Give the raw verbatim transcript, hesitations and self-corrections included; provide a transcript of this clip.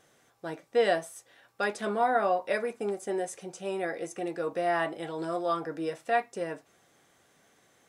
like this, by tomorrow everything that's in this container is going to go bad and it'll no longer be effective.